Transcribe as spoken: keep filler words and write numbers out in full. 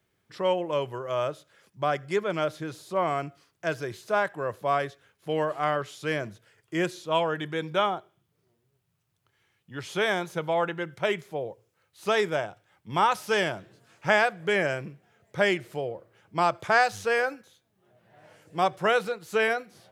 control over us by giving us his Son as a sacrifice for our sins. It's already been done. Your sins have already been paid for. Say that. My sins have been paid for. My past sins, my present sins,